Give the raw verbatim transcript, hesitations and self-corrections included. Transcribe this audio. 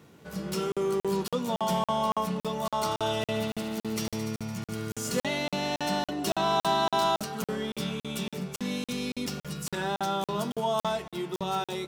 Move along the line. Stand up, breathe deep. Tell them what you'd like.